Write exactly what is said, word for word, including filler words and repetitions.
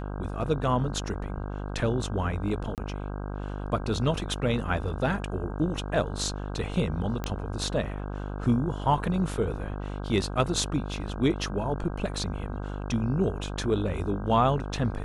with other garments dripping, tells why the apology, but does not explain either that or aught else to him on the top of the stair, who, hearkening further, hears other speeches which, while perplexing him, do naught to allay the wild tempest